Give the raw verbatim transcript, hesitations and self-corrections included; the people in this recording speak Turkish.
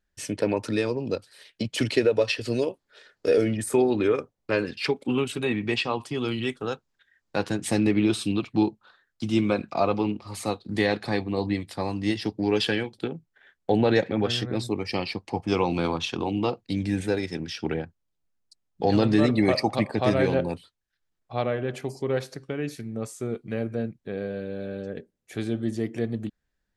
İsmini tam hatırlayamadım da. İlk Türkiye'de başlatan o. Ve öncüsü o oluyor. Yani çok uzun süre değil, bir beş altı yıl önceye kadar zaten sen de biliyorsundur. Bu gideyim ben arabanın hasar değer kaybını alayım falan diye çok uğraşan yoktu. Onlar yapmaya Aynen başladıktan aynen. sonra şu an çok popüler olmaya başladı. Onu da İngilizler getirmiş buraya. Ya Onlar dediğin onlar gibi pa- çok pa- dikkat ediyor parayla onlar. parayla çok uğraştıkları için nasıl nereden eee, çözebileceklerini